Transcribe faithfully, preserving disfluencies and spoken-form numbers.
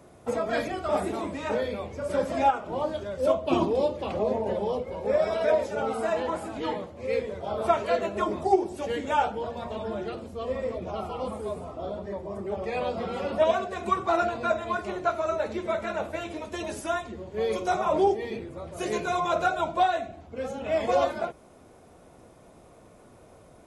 Você apresenta uma sentideira, seu fiado. Opa, opa, opa, opa. Ei, sério, conseguiu. Já quer teu cu, seu fiado. É olha o decoro parlamentar mesmo, olha o que ele tá falando aqui, facada fake, não tem de sangue. Tu tá maluco? Você tentava matar meu pai? Presidente.